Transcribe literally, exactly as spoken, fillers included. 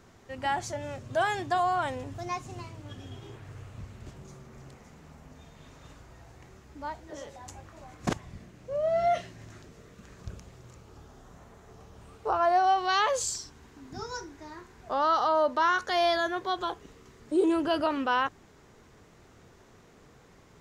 Gagasan, doon, doon. Punasin na naman. Bakit? Baka lumabas? Duwag ka? Oo, bakit? Ano pa ba? Yun yung gagamba?